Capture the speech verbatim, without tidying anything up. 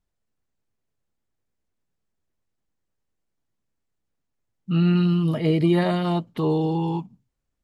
हम्म area तो